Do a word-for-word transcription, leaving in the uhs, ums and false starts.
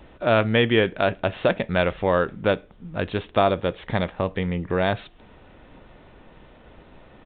uh, maybe a, a, a second metaphor that I just thought of that's kind of helping me grasp